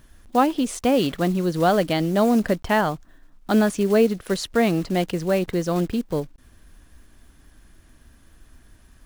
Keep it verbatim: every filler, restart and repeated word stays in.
Why he stayed when he was well again no one could tell, unless he waited for spring to make his way to his own people.